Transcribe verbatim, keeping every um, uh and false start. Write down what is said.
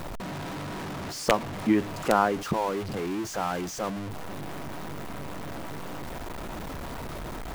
十月芥菜起晒心